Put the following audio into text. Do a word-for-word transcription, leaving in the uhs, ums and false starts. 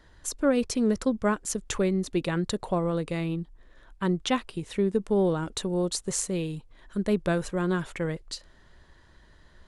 Aspirating little brats of twins began to quarrel again, and Jackie threw the ball out towards the sea, and they both ran after it.